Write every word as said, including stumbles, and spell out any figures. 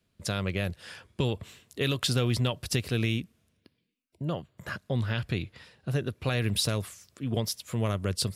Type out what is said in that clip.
time again. But it looks as though he's not particularly not unhappy. I think the player himself, he wants, from what I've read, some,